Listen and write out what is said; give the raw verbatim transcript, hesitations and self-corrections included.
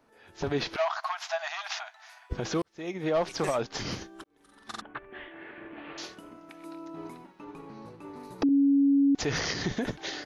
So, ich brauche kurz deine Hilfe. Versuch sie irgendwie aufzuhalten.